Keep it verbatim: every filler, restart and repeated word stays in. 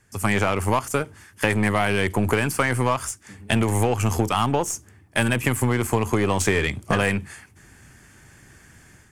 van je zouden verwachten. Geef meer waarde dan je concurrent van je verwacht. En doe vervolgens een goed aanbod. En dan heb je een formule voor een goede lancering. Ja. Alleen,